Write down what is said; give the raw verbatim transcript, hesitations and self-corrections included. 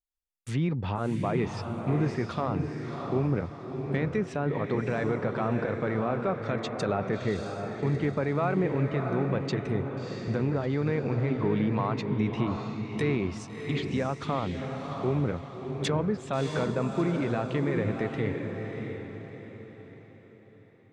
वीर भान बाईस, मुदस्सिर खान उम्र पैंतीस साल, ऑटो ड्राइवर का काम कर परिवार का खर्च चलाते थे। उनके परिवार में उनके दो बच्चे थे। दंगाइयों ने उन्हें गोली मार दी थी। तेईस, इश्तियाक खान उम्र चौबीस साल, करदमपुरी इलाके में रहते थे।